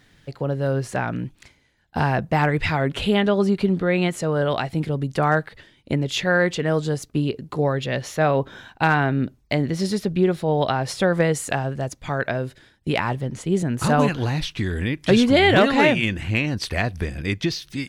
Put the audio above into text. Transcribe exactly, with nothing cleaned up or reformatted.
like one of those um, uh, battery powered candles. You can bring it. So it'll, I think it'll be dark in the church and it'll just be gorgeous. So, um, and this is just a beautiful uh, service uh, that's part of the Advent season. So I went last year and it just oh, you did? really okay. enhanced Advent. It just, it,